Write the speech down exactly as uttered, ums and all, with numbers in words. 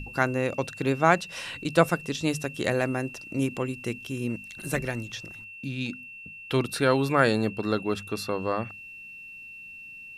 Bałkany odkrywać i to faktycznie jest taki element jej polityki zagranicznej. I Turcja uznaje niepodległość Kosowa.